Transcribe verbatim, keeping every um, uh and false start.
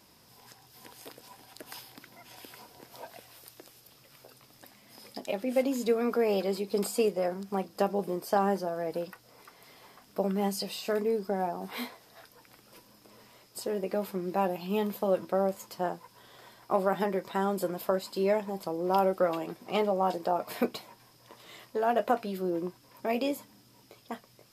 Everybody's doing great. As you can see, they're like doubled in size already. Bull Mastiffs sure do grow. So they go from about a handful at birth to over a hundred pounds in the first year. That's a lot of growing and a lot of dog food. A lot of puppy food. Right, Iz?